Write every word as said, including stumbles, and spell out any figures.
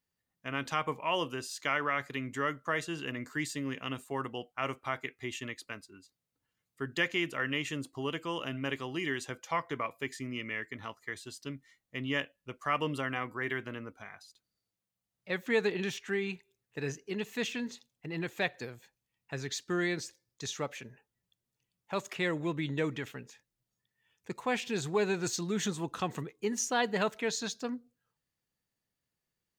And on top of all of this, skyrocketing drug prices and increasingly unaffordable out-of-pocket patient expenses. For decades, our nation's political and medical leaders have talked about fixing the American healthcare system, and yet the problems are now greater than in the past. Every other industry that is inefficient and ineffective has experienced disruption. Healthcare will be no different. The question is whether the solutions will come from inside the healthcare system